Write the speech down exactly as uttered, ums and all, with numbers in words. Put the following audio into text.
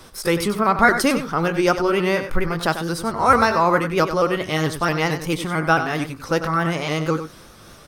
stay tuned for my part two. I'm going to be uploading it pretty much after this one, or it might already be uploaded, and there's probably an annotation right about now. You can click on it and go